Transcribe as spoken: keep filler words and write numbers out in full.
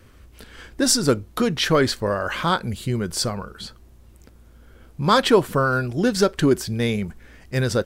This is a good choice for our hot and humid summers. Macho fern lives up to its name and is a